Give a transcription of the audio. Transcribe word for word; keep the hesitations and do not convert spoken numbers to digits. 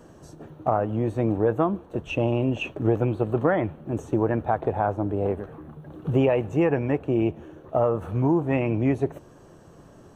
uh, using rhythm to change rhythms of the brain and see what impact it has on behavior. The idea to Mickey of moving music